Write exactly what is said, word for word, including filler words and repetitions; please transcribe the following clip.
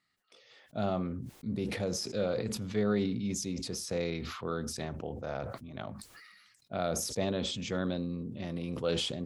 Um, because uh, it's very easy to say, for example, that, you know, uh, Spanish, German, and English and